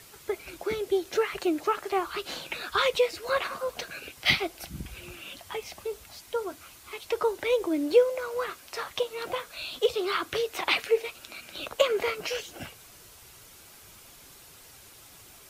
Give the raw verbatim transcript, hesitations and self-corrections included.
Queen bee, dragon, crocodile, hyena. I just want to hold the pets. Ice cream store, hatch the gold penguin. You know what I'm talking about. Eating out pizza every day. Inventors.